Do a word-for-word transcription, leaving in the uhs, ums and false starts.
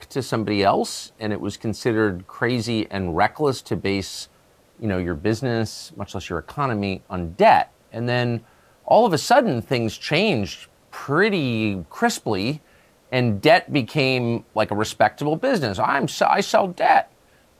to somebody else, and it was considered crazy and reckless to base, you know, your business, much less your economy, on debt. And then all of a sudden things changed pretty crisply, and debt became like a respectable business. I'm I sell debt.